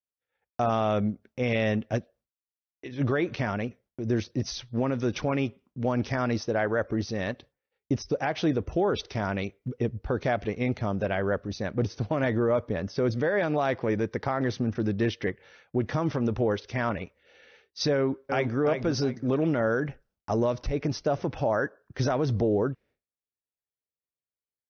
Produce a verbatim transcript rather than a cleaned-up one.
Um, and uh, it's a great county. There's, it's one of the twenty-one counties that I represent. It's the, actually the poorest county per capita income that I represent, but it's the one I grew up in. So it's very unlikely that the congressman for the district would come from the poorest county. So oh, I grew up I, as a I, little nerd. I loved taking stuff apart because I was bored.